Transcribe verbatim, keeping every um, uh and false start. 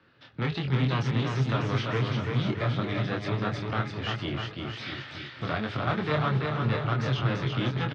möchte ich mit Ihnen als nächstes darüber sprechen, wie Evangelisation ganz praktisch geht. Und eine Frage, der man der praxischen begegnet,